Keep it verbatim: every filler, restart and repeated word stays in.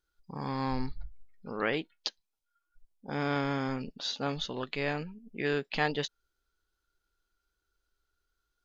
um, rate and stencil again. You can just